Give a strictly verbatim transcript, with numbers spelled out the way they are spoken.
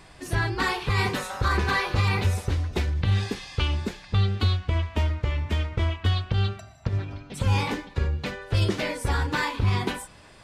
On my hands, on my hands. Ten fingers on my hands.